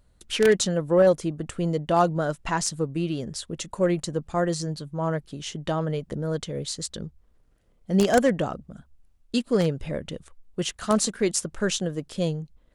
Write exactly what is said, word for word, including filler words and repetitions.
Puritan of royalty between the dogma of passive obedience, which according to the partisans of monarchy should dominate the military system, and the other dogma, equally imperative, which consecrates the person of the king